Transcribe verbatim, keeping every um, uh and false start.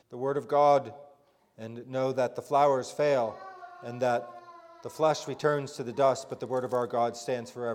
the Word of God and know that the flowers fail and that the flesh returns to the dust, but the Word of our God stands forever.